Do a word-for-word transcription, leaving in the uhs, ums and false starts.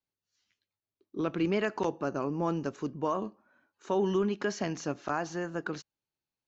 La primera Copa del Món de futbol fou l'única sense fase de classificació.